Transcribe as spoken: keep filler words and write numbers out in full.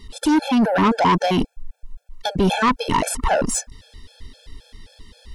You'd hang around all day and be happy, I suppose.